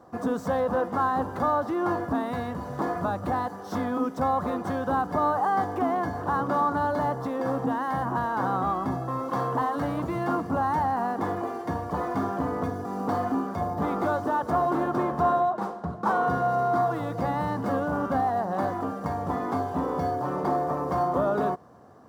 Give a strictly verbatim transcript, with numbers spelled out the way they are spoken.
To say that might cause you pain. If I catch you talking to that boy again, I'm gonna let you down and leave you flat. Because I told you before, oh, you can't do that. Well,